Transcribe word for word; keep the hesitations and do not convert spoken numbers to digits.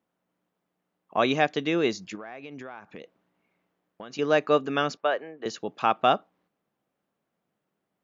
All you have to do is drag and drop it. Once you let go of the mouse button, this will pop up.